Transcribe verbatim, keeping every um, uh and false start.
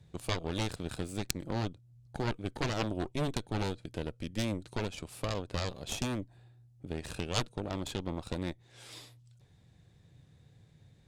שופר הולך וחזק מאוד, כל, וכל העם רואים את הקולות ואת הלפידים, את כל השופר ואת הרעשים, והחרד כל העם אשר במחנה.